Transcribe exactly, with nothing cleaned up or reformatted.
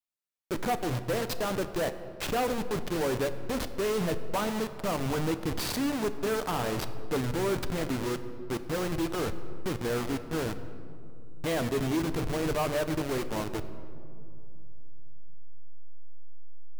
The couple danced down the deck, shouting for joy that this day had finally come when they could see with their eyes the Lord's handiwork preparing the earth for their return. Ham didn't even complain about having to wait longer.